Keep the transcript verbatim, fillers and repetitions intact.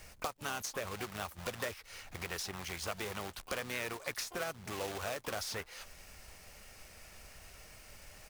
patnáctého dubna v Brdech, kde si můžeš zaběhnout premiéru extra dlouhé trasy.